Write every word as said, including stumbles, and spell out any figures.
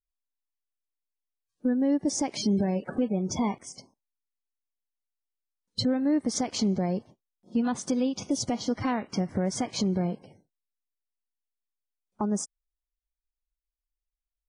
Remove a section break within text. To remove a section break, you must delete the special character for a section break. On the